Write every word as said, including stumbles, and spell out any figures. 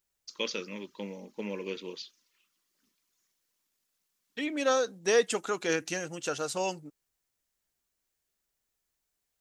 cosas, ¿no? ¿Cómo, cómo lo ves vos? Sí, mira, de hecho creo que tienes mucha razón.